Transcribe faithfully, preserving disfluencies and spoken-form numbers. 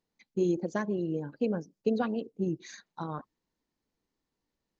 Thì thật ra thì, ờ, khi mà kinh doanh ấy thì, ờ